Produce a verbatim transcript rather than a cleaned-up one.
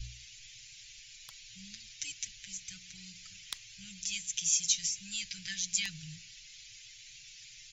Ну ты-то пиздоболка. Ну детский сейчас нету дождя, блин.